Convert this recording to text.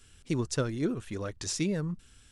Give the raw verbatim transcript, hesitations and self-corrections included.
He will tell you if you like to see him.